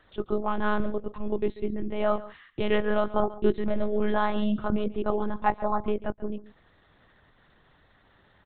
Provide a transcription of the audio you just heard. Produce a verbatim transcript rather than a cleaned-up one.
그 완화하는 것도 방법일 수 있는데요. 예를 들어서 요즘에는 온라인 커뮤니티가 워낙 활성화되어 있다 보니